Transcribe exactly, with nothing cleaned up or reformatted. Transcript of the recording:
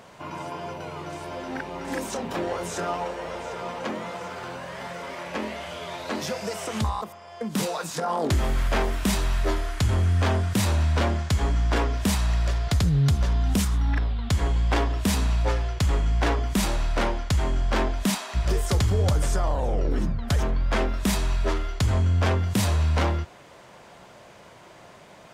Some boys out. Yo, there's some motherfucking boys out. It's a war zone.